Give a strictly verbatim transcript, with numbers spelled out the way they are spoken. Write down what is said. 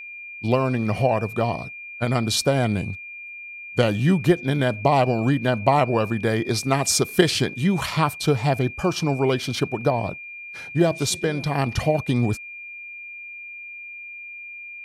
learning the heart of God and understanding that you getting in that Bible and reading that Bible every day is not sufficient. You have to have a personal relationship with God. You have to spend time talking with